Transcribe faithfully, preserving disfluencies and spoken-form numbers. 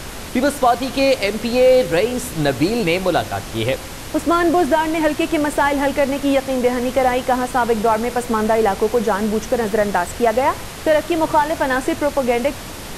Peoples party के MPa rice Nabeel ने मुलाकात की है। उस्मान बुज़दार ने हल्के के मसाइल हल करने की यकीन दहानी कराई। कहा साबिक दौर में पसमानदा इलाकों को जानबूझकर नजरअंदाज किया गया। तरक्की मुखालिफ अनासिर प्रोपेगेंडा